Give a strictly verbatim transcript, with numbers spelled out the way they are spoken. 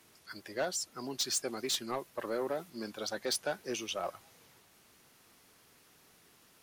Antigàs amb un sistema addicional per beure mentre aquesta és usada.